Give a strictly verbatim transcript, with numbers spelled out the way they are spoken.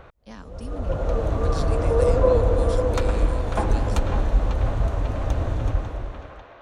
Ja, op die manier. Het is niet in de